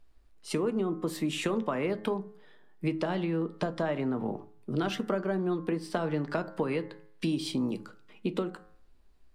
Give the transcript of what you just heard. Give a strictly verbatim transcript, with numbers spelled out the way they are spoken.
Сегодня он посвящен поэту Виталию Татаринову. В нашей программе он представлен как поэт-песенник. И только